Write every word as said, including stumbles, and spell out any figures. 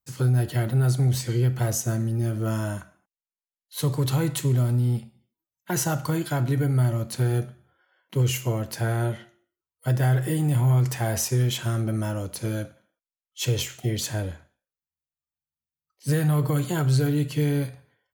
استفاده نکردن از موسیقی پس زمینه و سکوت‌های طولانی از سبک‌های قبلی به مراتب دشوارتر و در عین حال تأثیرش هم به مراتب چشمگیرتره. ذهن آگاهی ابزاریه که